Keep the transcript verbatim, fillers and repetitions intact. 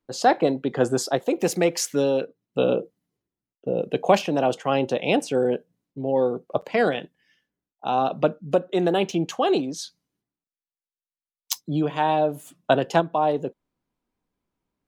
The second, because this, I think this makes the the the, the question that I was trying to answer more apparent. Uh, but but in the nineteen twenties, you have an attempt by the